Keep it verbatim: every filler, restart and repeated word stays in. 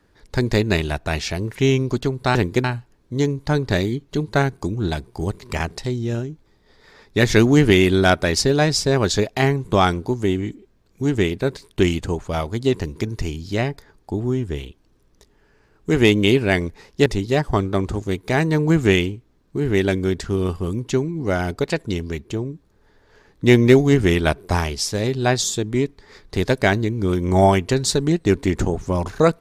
Thân thể này là tài sản riêng của chúng ta, thần kinh ta, nhưng thân thể chúng ta cũng là của cả thế giới. Giả sử quý vị là tài xế lái xe và sự an toàn của vị, quý vị đó tùy thuộc vào cái dây thần kinh thị giác của quý vị. Quý vị nghĩ rằng dây thị giác hoàn toàn thuộc về cá nhân quý vị. Quý vị là người thừa hưởng chúng và có trách nhiệm về chúng. Nhưng nếu quý vị là tài xế lái xe buýt, thì tất cả những người ngồi trên xe buýt đều tùy thuộc vào rất